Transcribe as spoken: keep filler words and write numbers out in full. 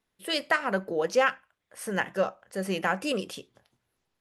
最大的国家是哪个？这是一道地理题。